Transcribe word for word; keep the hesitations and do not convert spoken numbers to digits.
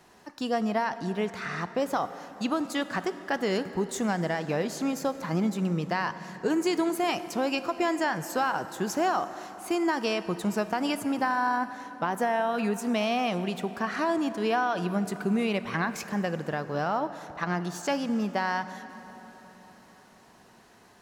학기간이라 일을 다 빼서 이번 주 가득가득 보충하느라 열심히 수업 다니는 중입니다. 은지 동생, 저에게 커피 한 잔 쏴주세요. 신나게 보충 수업 다니겠습니다. 맞아요. 요즘에 우리 조카 하은이도요, 이번 주 금요일에 방학식 한다 그러더라고요. 방학이 시작입니다.